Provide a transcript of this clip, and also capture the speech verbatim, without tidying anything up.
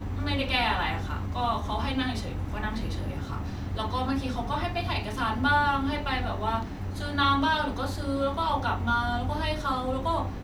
ไม่ได้แก้อะไรค่ะก็เขาให้นั่งเฉยๆก็นั่งเฉยๆค่ะแล้วก็บางทีเขาก็ให้ไปถ่ายเอกสารบ้างให้ไปแบบว่าซื้อน้ำบ้างหนูก็ซื้อแล้วก็เอากลับมาแล้วก็ให้เขาแล้วก็